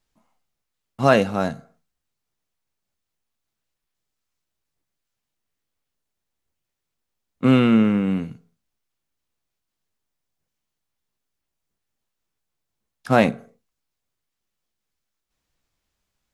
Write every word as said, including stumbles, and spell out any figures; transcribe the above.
はいはい。うーん。はい。